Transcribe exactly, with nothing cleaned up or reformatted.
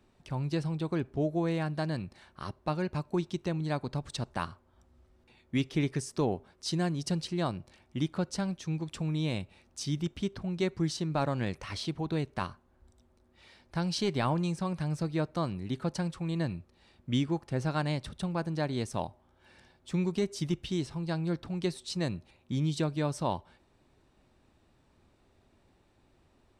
경제 성적을 보고해야 한다는 압박을 받고 있기 때문이라고 덧붙였다. 위키리크스도 지난 이천칠 년 리커창 중국 총리의 지디피 통계 불신 발언을 다시 보도했다. 당시 랴오닝성 당석이었던 리커창 총리는 미국 대사관에 초청받은 자리에서 중국의 지디피 성장률 통계 수치는 인위적이어서